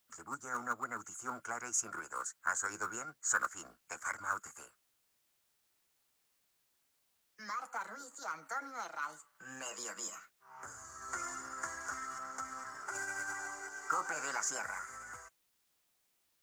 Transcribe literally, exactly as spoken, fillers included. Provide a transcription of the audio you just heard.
Atribuye a una buena audición clara y sin ruidos. ¿Has oído bien? Sonofin, de Pharma O T C. Marta Ruiz y Antonio Herraiz. Mediodía. Cope de la Sierra.